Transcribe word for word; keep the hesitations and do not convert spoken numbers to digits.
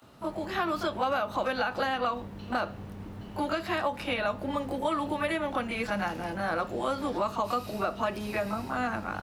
เพราะกูแค่รู้สึกว่าแบบเขาเป็นรักแรกแล้วแบบกูก็แค่โอเคแล้วกูมึงกูก็รู้กูไม่ได้เป็นคนดีขนาดนั้นอะแล้วกูก็รู้สึกว่าเขากับกูแบบพอดีกันมากๆอะ